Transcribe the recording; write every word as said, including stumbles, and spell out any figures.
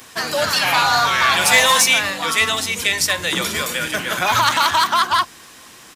很多地方，有些东西，有些东西天生的有就有，没有就没有。